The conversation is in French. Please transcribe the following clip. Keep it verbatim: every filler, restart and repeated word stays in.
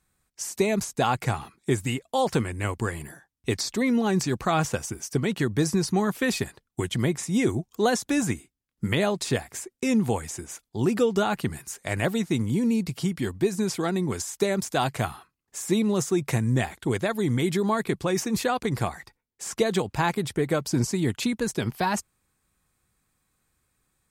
Stamps dot com is the ultimate no-brainer. It streamlines your processes to make your business more efficient, which makes you less busy. Mail checks, invoices, legal documents, and everything you need to keep your business running with Stamps dot com. Seamlessly connect with every major marketplace and shopping cart. Schedule package pickups and see your cheapest and fast